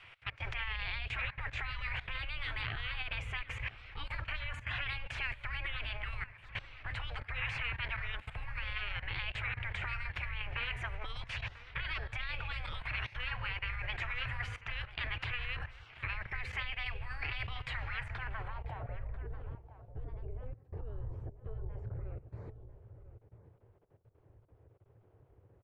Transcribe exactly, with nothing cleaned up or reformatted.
But today, a tractor trailer hanging on the I eighty-six overpass heading to three ninety North. We're told the crash happened around four A M A tractor trailer carrying bags of mulch ended up dangling over the highway there. The driver stuck in the cab. Fire crews say they were able to rescue the vehicle.